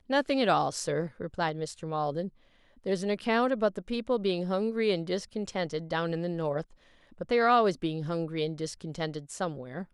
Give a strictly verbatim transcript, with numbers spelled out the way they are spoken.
"Nothing at all, sir," replied Mister Malden. "There's an account about the people being hungry and discontented down in the north, but they are always being hungry and discontented somewhere.